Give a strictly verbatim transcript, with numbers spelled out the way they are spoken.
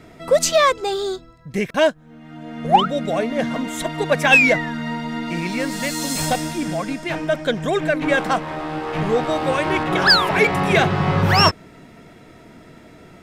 कुछ याद नहीं। देखा, रोबो बॉय ने हम सबको बचा लिया। एलियंस ने तुम सबकी बॉडी पे अपना कंट्रोल कर लिया था। रोबो बॉय ने क्या फाइट किया।